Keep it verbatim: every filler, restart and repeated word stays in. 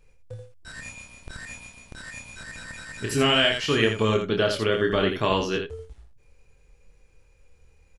It's not actually a bug, but that's what everybody calls it.